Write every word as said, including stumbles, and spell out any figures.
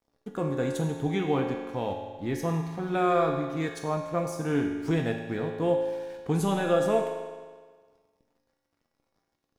겁니다. 이천육 독일 월드컵 예선 탈락 위기에 처한 프랑스를 구해냈고요. 또 본선에 가서